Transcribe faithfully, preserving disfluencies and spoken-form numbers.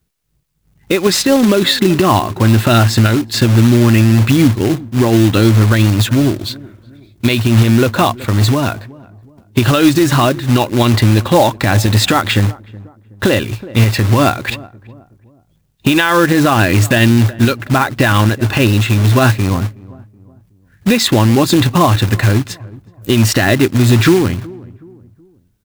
It was still mostly dark when the first notes of the morning bugle rolled over Rain's walls, making him look up from his work. He closed his H U D, not wanting the clock as a distraction. Clearly, it had worked. He narrowed his eyes, then looked back down at the page he was working on. This one wasn't a part of the codes. Instead, it was a drawing.